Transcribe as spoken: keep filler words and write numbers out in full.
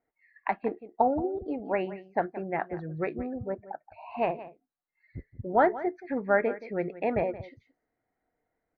I can only erase something that was written with a pen. Once it's converted to an image,